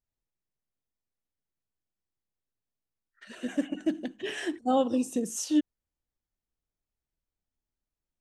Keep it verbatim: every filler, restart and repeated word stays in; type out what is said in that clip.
Non, en vrai, c'est sûr.